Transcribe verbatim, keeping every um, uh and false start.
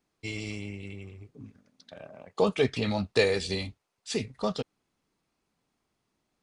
i- eh, contro i piemontesi. Sì, contro